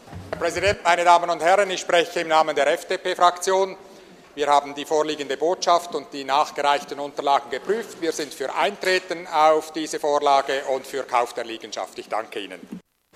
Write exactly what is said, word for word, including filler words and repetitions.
Herr Präsident, meine Damen und Herren! Ich spreche im Namen der F D P-Fraktion. Wir haben die vorliegende Botschaft und die nachgereichten Unterlagen geprüft. Wir sind für Eintreten auf diese Vorlage und für Kauf der Liegenschaft. Ich danke Ihnen.